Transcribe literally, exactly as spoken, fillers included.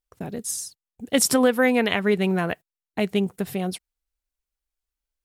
that it's it's delivering and everything that I think the fans